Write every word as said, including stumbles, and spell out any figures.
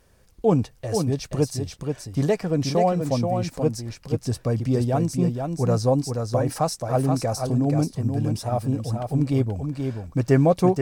Und es und wird spritzig. Es wird spritzig. Die leckeren Schorlen von W. Spritz gibt es bei Bier Jansen oder sonst, oder sonst bei fast allen Gastronomen in Wilhelmshaven und Umgebung. Mit dem Motto